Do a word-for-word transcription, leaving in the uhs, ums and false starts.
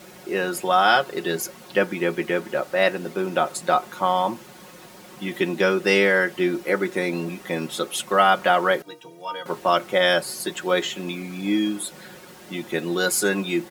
is live. It is w w w dot bad in the boondocks dot com. You can go there, do everything. You can subscribe directly to whatever podcast situation you use. You can listen. You